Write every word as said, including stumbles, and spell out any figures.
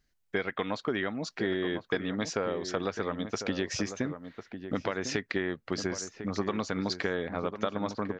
te reconozco, digamos, que te animes a usar las herramientas que ya existen. Me parece que pues es, nosotros nos tenemos que adaptar lo más pronto